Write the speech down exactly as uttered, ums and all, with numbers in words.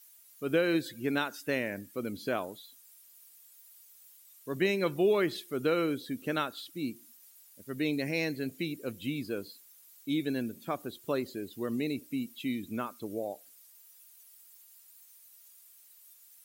for those who cannot stand for themselves, for being a voice for those who cannot speak, and for being the hands and feet of Jesus, even in the toughest places where many feet choose not to walk.